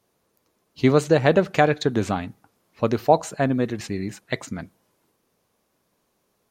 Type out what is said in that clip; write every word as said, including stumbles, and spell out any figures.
He was the head of character design for the Fox animated series X-Men.